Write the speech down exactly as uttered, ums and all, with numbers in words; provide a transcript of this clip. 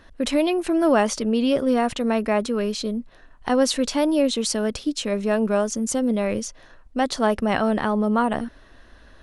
Returning from the West immediately after my graduation, I was for ten years or so a teacher of young girls in seminaries, much like my own alma mater.